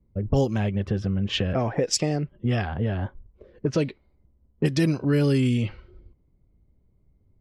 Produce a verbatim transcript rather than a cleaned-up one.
like bolt magnetism and shit. Oh, hit scan? Yeah, yeah. It's like, it didn't really